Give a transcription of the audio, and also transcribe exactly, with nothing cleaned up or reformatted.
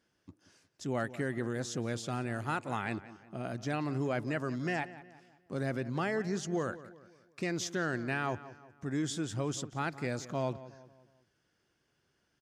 to our Caregiver S O S On Air hotline, uh, a gentleman who I've never met, but have admired his work. Ken Stern now produces, hosts a podcast called